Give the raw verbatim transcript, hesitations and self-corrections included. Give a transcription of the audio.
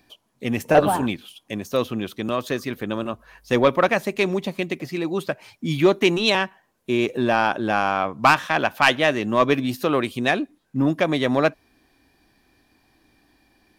En Estados wow. Unidos, en Estados Unidos, que no sé si el fenómeno sea igual por acá. Sé que hay mucha gente que sí le gusta, y yo tenía eh, la, la baja, la falla de no haber visto el original. Nunca me llamó la